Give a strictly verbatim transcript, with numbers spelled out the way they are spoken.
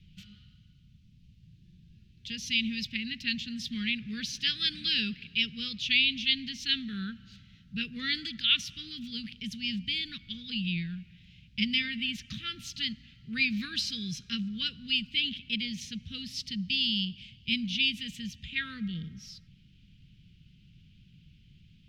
Just saying, who was paying attention this morning, we're still in Luke. It will change in December, but we're in the Gospel of Luke as we have been all year, and there are these constant reversals of what we think it is supposed to be in Jesus' parables.